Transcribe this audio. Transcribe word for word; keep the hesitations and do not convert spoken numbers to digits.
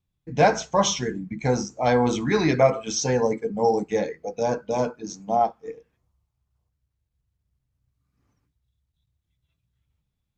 That's frustrating because I was really about to just say like Enola Gay, but that that is not it.